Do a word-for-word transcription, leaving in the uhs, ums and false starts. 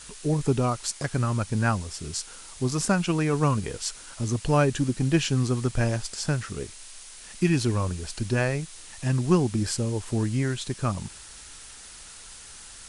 orthodox economic analysis was essentially erroneous as applied to the conditions of the past century. It is erroneous today and will be so for years to come.